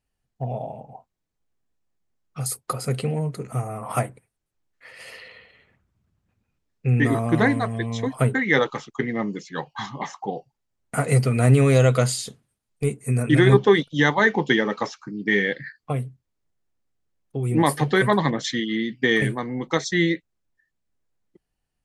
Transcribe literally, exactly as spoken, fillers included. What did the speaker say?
ああ、あ、そっか、先物と、ああ、はい。で、な、ウクライナってちょいちはい。ょいやらかす国なんですよ、あそこ。あ、えっと、何をやらかし、え、な、な、もう、いろいろとやばいことやらかす国で、はい。と言いままあ、すと、えっと、例えばの話で、はい。まあ、昔、